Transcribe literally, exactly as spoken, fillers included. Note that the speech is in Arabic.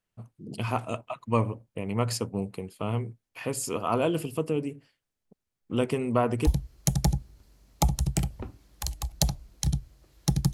يحقق اكبر يعني مكسب ممكن، فاهم؟ بحس على الاقل في الفتره دي. لكن بعد كده